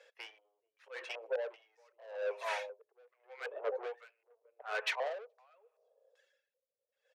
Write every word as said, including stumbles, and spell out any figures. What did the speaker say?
the floating bodies of a woman and a woman uh, child.